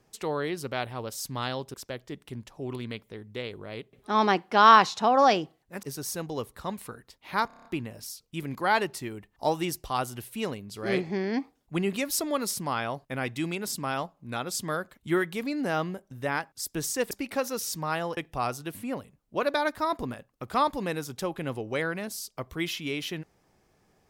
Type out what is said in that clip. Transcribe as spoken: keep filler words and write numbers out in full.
stories about how a smile expected can totally make their day, right? Oh my gosh, totally. That is a symbol of comfort, happiness, even gratitude, all these positive feelings, right? Mm-hmm. When you give someone a smile, and I do mean a smile, not a smirk, you're giving them that specific because a smile is a positive feeling. What about a compliment? A compliment is a token of awareness, appreciation.